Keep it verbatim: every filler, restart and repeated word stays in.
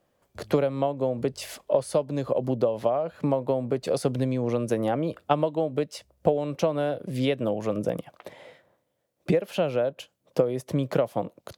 które mogą być w osobnych obudowach, mogą być osobnymi urządzeniami, a mogą być połączone w jedno urządzenie. Pierwsza rzecz to jest mikrofon,